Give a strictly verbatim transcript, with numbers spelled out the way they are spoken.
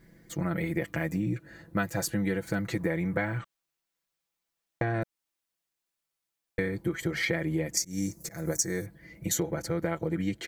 اونم عید قدیر من تصمیم گرفتم که در این بخش دکتر شریعتی که البته این صحبت‌ها در قالب یک